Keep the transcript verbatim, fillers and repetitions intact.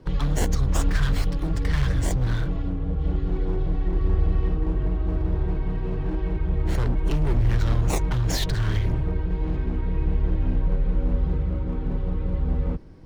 Astrups Kraft und Charisma. Von innen heraus ausstrahlen.